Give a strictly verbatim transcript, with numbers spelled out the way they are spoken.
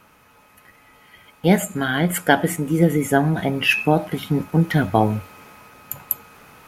Erstmals gab es in dieser Saison einen sportlichen Unterbau.